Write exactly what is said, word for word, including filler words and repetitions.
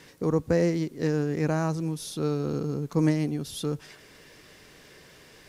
europei, eh, Erasmus, eh, Comenius.